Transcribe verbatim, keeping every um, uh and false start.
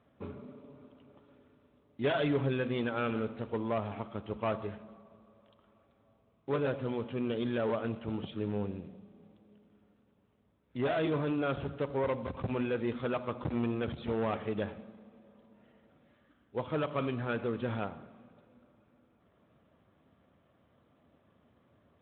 يا أيها الذين آمنوا اتقوا الله حق تقاته ولا تموتن إلا وأنتم مسلمون. يا أيها الناس اتقوا ربكم الذي خلقكم من نفس واحدة وخلق منها زوجها